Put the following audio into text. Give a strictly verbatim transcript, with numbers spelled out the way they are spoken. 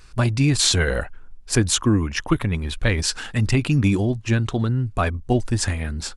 "My dear sir," said Scrooge, quickening his pace, and taking the old gentleman by both his hands,